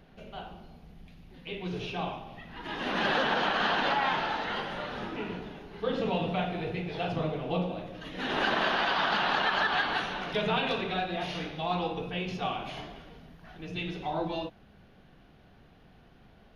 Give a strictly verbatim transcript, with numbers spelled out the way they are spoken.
Uh, it was a shock. First of all, the fact that they think that that's what I'm going to look like. Because I know the guy that actually modeled the face on, and his name is Arwell.